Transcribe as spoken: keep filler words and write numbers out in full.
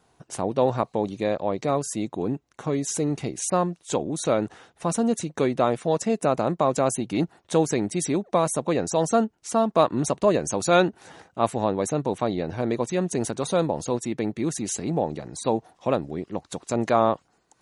首都喀布爾嘅外交使館區星期三早上發生一次巨大貨車炸彈爆炸事件，造成至少八十個人喪生，三百五十多人受傷。阿富汗衛生部發言人向美國之音證實咗傷亡數字，並表示死亡人數可能會陸續增加。